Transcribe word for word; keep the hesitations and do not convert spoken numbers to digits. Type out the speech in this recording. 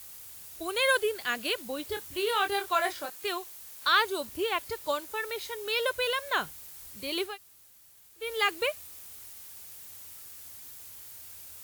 পনেরো দিন আগে বইটা প্রি অর্ডার করা সত্ত্বেও আজ অবধি একটা কনফার্মেশন মেলও পেলাম না। ডেলিভারি দিন লাগবে।